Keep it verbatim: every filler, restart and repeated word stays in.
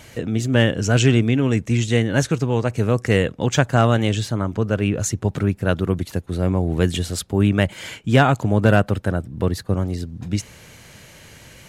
My sme zažili minulý týždeň, najskôr to bolo také veľké očakávanie, že sa nám podarí asi poprvýkrát urobiť takú zaujímavú vec, že sa spojíme. Ja ako moderátor, teda Boris Koroni z